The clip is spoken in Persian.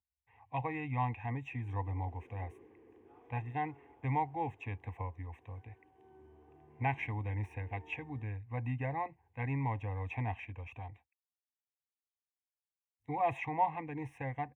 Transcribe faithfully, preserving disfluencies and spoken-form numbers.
آقای یانگ همه چیز را به ما گفته است. دقیقاً به ما گفت چه اتفاقی افتاده. نقش او در این سرقت چه بوده و دیگران در این ماجرا چه نقشی داشتند. او از شما هم در این سرقت